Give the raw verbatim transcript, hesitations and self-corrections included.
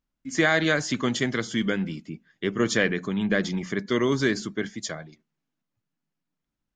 La giudiziaria si concentra sui banditi e procede con indagini frettolose e superficiali.